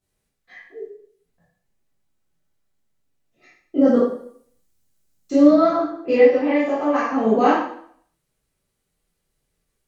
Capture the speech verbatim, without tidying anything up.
Bây giờ tụi chưa, kỳ này tụi hay đang cho tao lạc hậu quá.